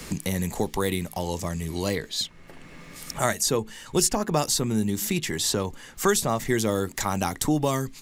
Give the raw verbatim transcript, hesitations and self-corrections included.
and incorporating all of our new layers. All right, so let's talk about some of the new features. So first off, here's our Condoc toolbar.